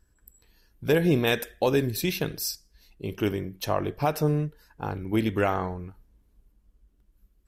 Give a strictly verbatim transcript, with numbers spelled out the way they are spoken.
There he met other musicians, including Charlie Patton and Willie Brown.